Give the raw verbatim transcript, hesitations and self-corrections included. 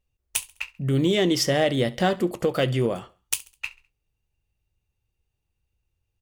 Dunia ni sayari ya tatu kutoka Jua.